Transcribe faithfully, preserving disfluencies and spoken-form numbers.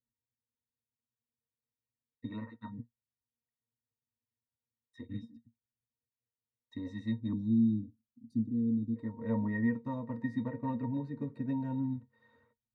Sí, lógicamente. Sí, sí, sí. Sí, sí, sí. Igual siempre noté que era muy abierto a participar con otros músicos que tengan